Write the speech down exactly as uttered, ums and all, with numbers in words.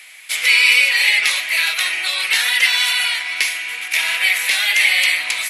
Vive, no te abandonará, nunca dejaremos